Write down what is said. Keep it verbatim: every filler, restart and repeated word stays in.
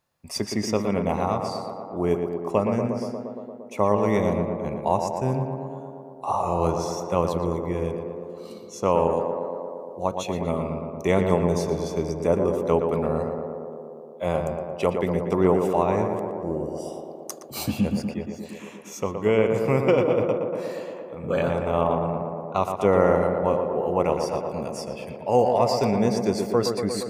sixty-seven in the house with Clemens, Charlie, and, and Austin. Oh, that was that was really good. So watching um, Daniel misses his deadlift opener and jumping to three oh five. Ooh, chef's kiss. So good. And then um, after what what else happened that session? Oh, Austin missed his first two